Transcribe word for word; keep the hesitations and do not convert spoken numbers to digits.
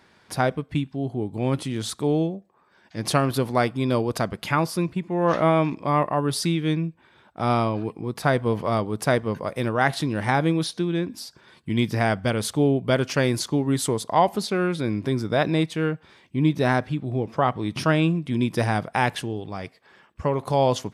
type of people who are going to your school in terms of like, you know, what type of counseling people are um are, are receiving, uh, what, what type of uh, what type of uh, interaction you're having with students. You need to have better school, better trained school resource officers and things of that nature. You need to have people who are properly trained. You need to have actual like protocols for